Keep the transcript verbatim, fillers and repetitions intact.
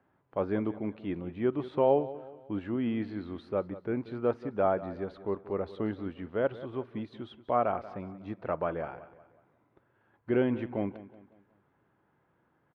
fazendo com que, no dia do sol, os juízes, os habitantes das cidades e as corporações dos diversos ofícios parassem de trabalhar. Grande, con...